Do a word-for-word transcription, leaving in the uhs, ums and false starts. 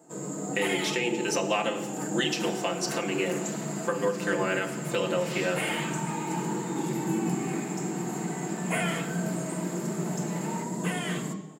in exchange, there's a lot of regional funds coming in from North Carolina, from Philadelphia.